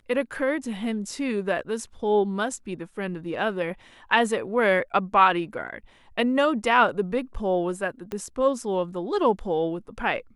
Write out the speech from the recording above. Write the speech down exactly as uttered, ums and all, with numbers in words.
It occurred to him, too, that this pole must be the friend of the other, as it were, a bodyguard, and no doubt the big pole was at the disposal of the little pole with the pipe.